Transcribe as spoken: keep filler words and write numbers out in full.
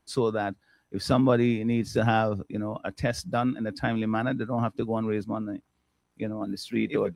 so that if somebody needs to have, you know, a test done in a timely manner, they don't have to go and raise money, you know, on the street. Or